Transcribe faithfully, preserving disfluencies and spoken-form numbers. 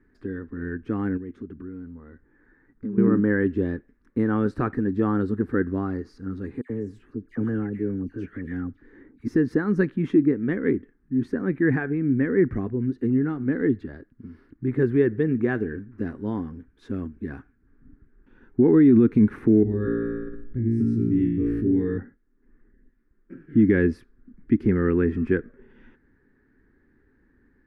where John and Rachel DeBruin were, and we were married yet. And I was talking to John. I was looking for advice, and I was like, "Here is what Kelly and I are doing with this right now." He said, "Sounds like you should get married. You sound like you're having married problems, and you're not married yet," mm. because we had been together that long. So yeah. What were you looking for? I guess this would be before you guys became a relationship.